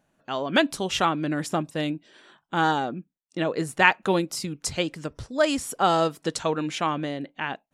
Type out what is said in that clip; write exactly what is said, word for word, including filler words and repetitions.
elemental shaman or something, um, you know, is that going to take the place of the totem shaman at